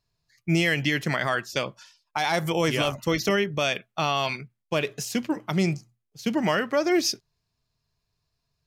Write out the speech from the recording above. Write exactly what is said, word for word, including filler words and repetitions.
near and dear to my heart. So I, I've always yeah. loved Toy Story, but um, but Super, I mean, Super Mario Brothers.